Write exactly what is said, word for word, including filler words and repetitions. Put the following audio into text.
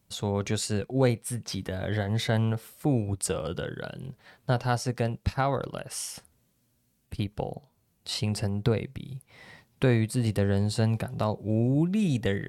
说就是为自己的人生负责的人，那它是跟 powerless people 形成对比，对于自己的人生感到无力的人